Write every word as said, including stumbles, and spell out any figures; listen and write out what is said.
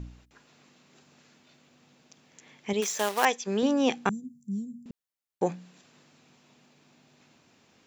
рисовать мини ам нямку